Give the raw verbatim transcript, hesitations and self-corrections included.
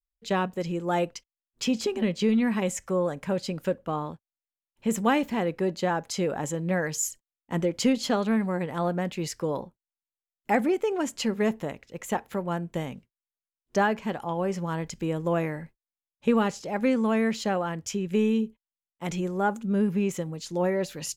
job that he liked, teaching in a junior high school and coaching football. His wife had a good job too as a nurse, and their two children were in elementary school. Everything was terrific except for one thing. Doug had always wanted to be a lawyer. He watched every lawyer show on T V, and he loved movies in which lawyers were